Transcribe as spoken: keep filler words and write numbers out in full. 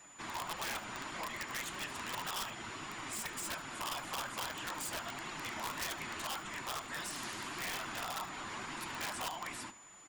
On the web, or you can reach me at three oh nine, six seven five, five five zero seven. Be more than happy to talk to you about this. And uh, as always,